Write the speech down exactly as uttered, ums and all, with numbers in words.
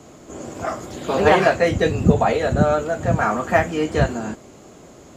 Con thấy là cái chân của Bảy là nó, nó cái màu nó khác với ở trên rồi.